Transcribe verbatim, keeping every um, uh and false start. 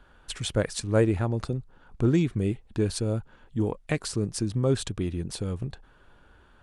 With respects to Lady Hamilton, believe me, dear sir, your Excellency's most obedient servant,